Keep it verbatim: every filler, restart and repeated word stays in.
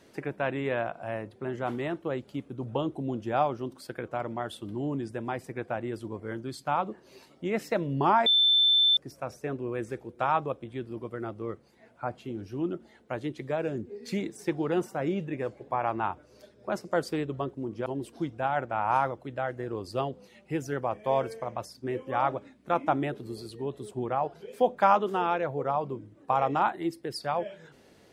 Secretaria é, de Planejamento, a equipe do Banco Mundial, junto com o secretário Márcio Nunes, demais secretarias do governo do estado. E esse é mais que está sendo executado a pedido do governador Ratinho Júnior, para a gente garantir segurança hídrica para o Paraná. Com essa parceria do Banco Mundial, vamos cuidar da água, cuidar da erosão, reservatórios para abastecimento de água, tratamento dos esgotos rural, focado na área rural do Paraná, em especial